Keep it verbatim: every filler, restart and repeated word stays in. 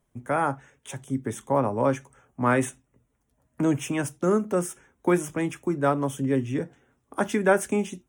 brincar, tinha que ir para a escola, lógico, mas não tinha tantas coisas para a gente cuidar do nosso dia a dia, atividades que a gente